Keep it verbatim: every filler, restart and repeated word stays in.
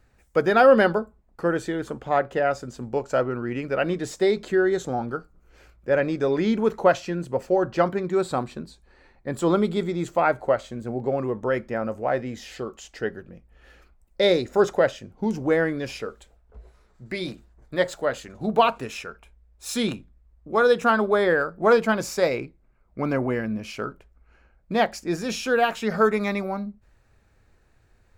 But then I remember, courtesy of some podcasts and some books I've been reading, that I need to stay curious longer, that I need to lead with questions before jumping to assumptions. And so let me give you these five questions and we'll go into a breakdown of why these shirts triggered me. A, first question, who's wearing this shirt? B, next question, who bought this shirt? C, what are they trying to wear? What are they trying to say when they're wearing this shirt? Next, is this shirt actually hurting anyone?